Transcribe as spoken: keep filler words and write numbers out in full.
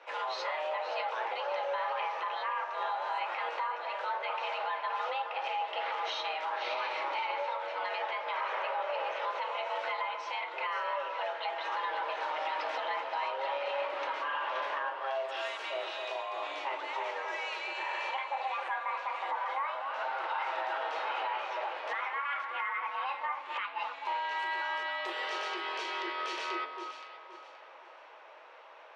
Conoscendoci, ho scritto e parlato e cantato di cose che riguardano me e che conoscevo. Eh, sono profondamente agnostico, quindi sono sempre cose alla ricerca di quello che le persone hanno bisogno, tutto il resto è intrattenimento.